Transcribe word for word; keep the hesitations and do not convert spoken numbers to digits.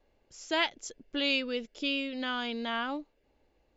Set blue with Q nine now.